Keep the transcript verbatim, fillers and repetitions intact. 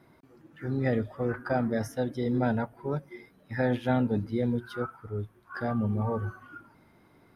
By'umwihariko Rukamba yasabye Imana ko iha Jean de Dieu Mucyo kuruhuka mu mahoro.